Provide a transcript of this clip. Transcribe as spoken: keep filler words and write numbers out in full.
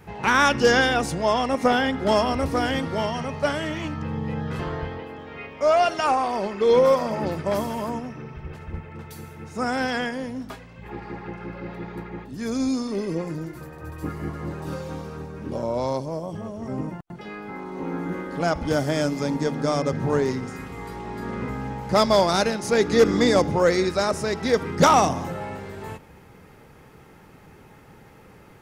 I just wanna thank, wanna thank, wanna thank, oh Lord, oh, thank you, Lord. Clap your hands and give God a praise. Come on, I didn't say give me a praise, I said give God